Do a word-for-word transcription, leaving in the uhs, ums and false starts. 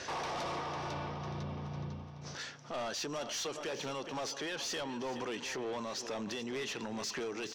семнадцать часов пять минут в Москве. Всем добрый, чего у нас там, день, вечер, но в Москве уже